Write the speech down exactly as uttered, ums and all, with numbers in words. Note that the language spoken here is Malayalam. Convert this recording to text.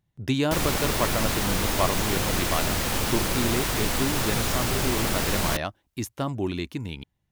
ദിയാർബക്കർ പട്ടണത്തിൽ നിന്ന് പറന്നുയർന്ന വിമാനം തുർക്കിയിലെ ഏറ്റവും ജനസാന്ദ്രതയുള്ള നഗരമായ ഇസ്താംബൂളിലേക്ക് നീങ്ങി.